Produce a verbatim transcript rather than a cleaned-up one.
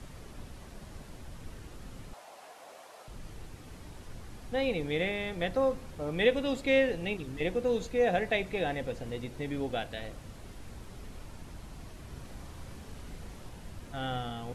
नहीं नहीं, मेरे मैं तो मेरे को तो उसके नहीं नहीं मेरे को तो उसके हर टाइप के गाने पसंद है जितने भी वो गाता है। हाँ